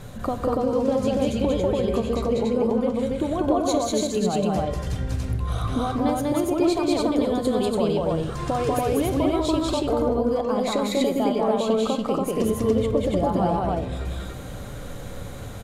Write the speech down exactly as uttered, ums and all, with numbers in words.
তোমার বর্ষার সৃষ্টি হয় ঘটনা স্কুলের সামনে সামনে জড়িয়ে পড়ে পড়ে পরে শিক্ষক আশ্বাস দিলে তারপর শিক্ষক স্কুলে প্রবেশ করতে দেওয়া হয়।